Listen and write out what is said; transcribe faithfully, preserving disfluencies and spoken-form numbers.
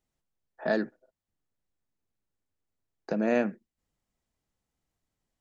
حلو. تمام.